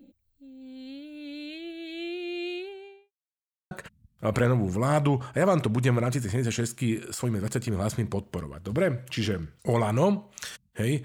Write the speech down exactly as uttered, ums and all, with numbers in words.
pre novú vládu a ja vám to budem v rámci tej sedemdesiatšesť svojimi dvadsiatimi hlasmi podporovať. Dobre? Čiže Olano, hej,